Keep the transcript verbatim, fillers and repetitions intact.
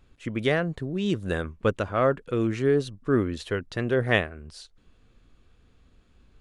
She began to weave them, but the hard osiers bruised her tender hands.